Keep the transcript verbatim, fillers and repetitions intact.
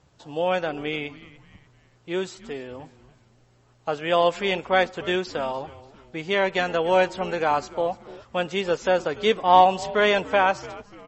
more than we used to, as we are all free in Christ to do so, we hear again the words from the gospel when Jesus says that give alms, pray and fast,